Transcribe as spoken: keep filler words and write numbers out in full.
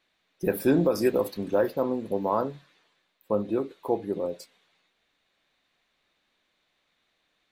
Der Film basiert auf dem gleichnamigen Roman von Dirk Cobbywright.